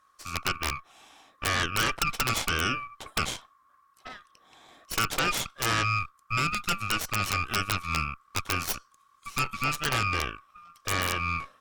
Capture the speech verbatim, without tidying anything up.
続けて、uh, right up until this day, Tess. So Tess, um, maybe give listeners an overview, because he- here's what I know. Um,